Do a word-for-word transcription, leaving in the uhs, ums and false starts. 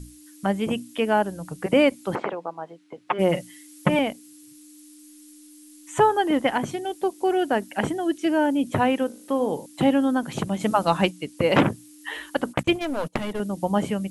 混じりっ気があるのがグレーと白が混じってて、で、そうなんですよ。で、足のところだけ、足の内側に茶色と、茶色のなんかしましまが入ってて、あと口にも茶色のごま塩み